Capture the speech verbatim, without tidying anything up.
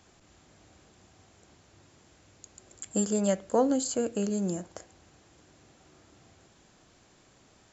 или нет полностью или нет